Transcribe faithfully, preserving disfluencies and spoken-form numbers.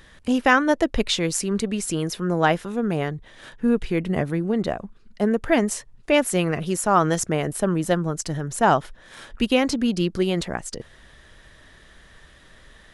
He found that the pictures seemed to be scenes from the life of a man who appeared in every window, and the prince, fancying that he saw in this man some resemblance to himself, began to be deeply interested.